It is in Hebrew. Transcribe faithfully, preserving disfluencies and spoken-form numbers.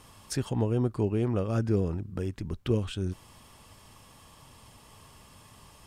להוציא חומרים מקוריים לרדיו, אני הייתי בטוח ש...